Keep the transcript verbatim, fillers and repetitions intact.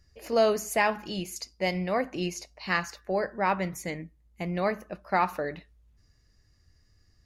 It flows southeast, then northeast past Fort Robinson and north of Crawford.